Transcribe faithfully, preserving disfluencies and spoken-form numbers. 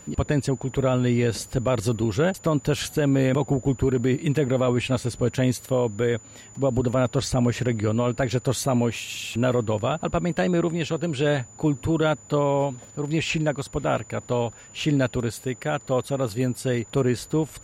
Potencjał kulturalny jest bardzo duży, stąd też chcemy wokół kultury, by integrowały się nasze społeczeństwo, by była budowana tożsamość regionu, ale także tożsamość narodowa. Ale pamiętajmy również o tym, że kultura to również silna gospodarka, to silna turystyka, to coraz więcej turystów.